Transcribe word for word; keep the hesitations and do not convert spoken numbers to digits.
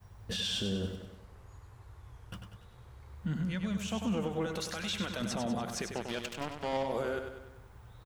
Ja byłem w szoku, że w ogóle dostaliśmy tę całą akcję powietrzną, bo